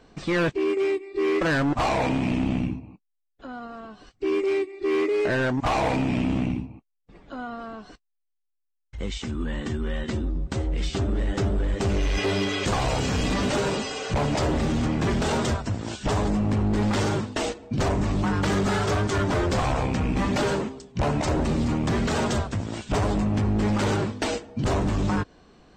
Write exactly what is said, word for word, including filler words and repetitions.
Here. Um. Uh. Um. Uh. Issue, adu, adu. Issue, adu, adu.